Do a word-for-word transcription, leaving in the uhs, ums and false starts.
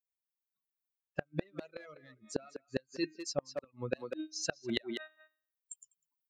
També va reorganitzar l'exèrcit segons el model savoià.